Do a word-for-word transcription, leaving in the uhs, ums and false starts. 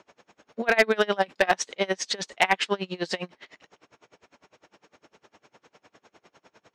what I really like best is just actually using